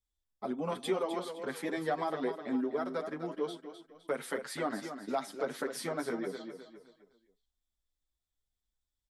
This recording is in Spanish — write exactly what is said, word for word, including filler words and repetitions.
Algunos teólogos prefieren llamarle, en lugar de atributos, perfecciones, las perfecciones de Dios.